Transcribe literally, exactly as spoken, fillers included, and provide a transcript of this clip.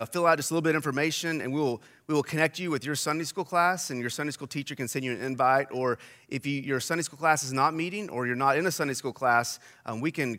uh, fill out just a little bit of information, and we will we will connect you with your Sunday school class, and your Sunday school teacher can send you an invite. Or if you, your Sunday school class is not meeting, or you're not in a Sunday school class, um, we can